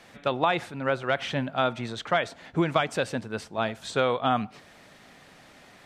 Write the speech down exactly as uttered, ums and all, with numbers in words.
the life and the resurrection of Jesus Christ, who invites us into this life. So um,